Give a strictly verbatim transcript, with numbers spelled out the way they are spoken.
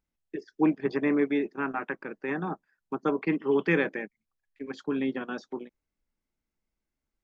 School भेजने में भी इतना नाटक करते हैं ना, मतलब कि रोते रहते हैं कि मैं स्कूल नहीं जाना, स्कूल नहीं।